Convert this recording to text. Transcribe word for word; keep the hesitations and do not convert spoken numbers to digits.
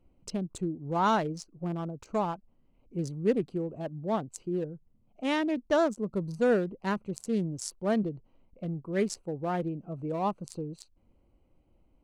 attempt to rise when on a trot is ridiculed at once here, and it does look absurd after seeing the splendid and graceful riding of the officers.